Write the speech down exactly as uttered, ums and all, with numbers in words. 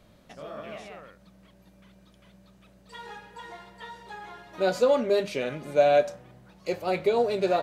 Now, someone mentioned that if I go into that